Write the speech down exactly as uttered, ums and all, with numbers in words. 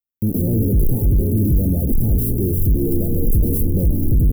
over the top, maybe even like pop still shit, if that makes sense, but